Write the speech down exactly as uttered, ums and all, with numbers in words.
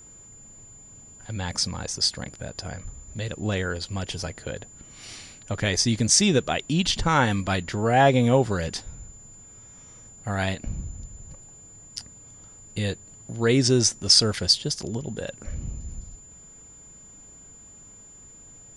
I maximized the strength that time. Made it layer as much as I could. Okay, so you can see that by each time, by dragging over it, all right, it raises the surface just a little bit.